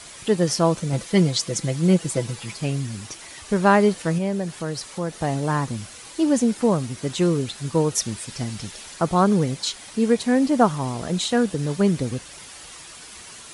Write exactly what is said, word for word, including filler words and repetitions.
After the Sultan had finished this magnificent entertainment, provided for him and for his court by Aladdin, he was informed that the jewelers and goldsmiths attended, upon which he returned to the hall and showed them the window with